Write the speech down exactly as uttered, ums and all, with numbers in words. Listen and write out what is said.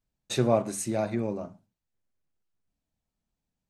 vardı siyahi olan.